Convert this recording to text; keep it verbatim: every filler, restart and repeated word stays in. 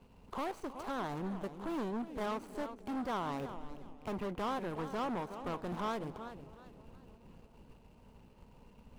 course of time, the queen fell sick and died, and her daughter was almost broken-hearted.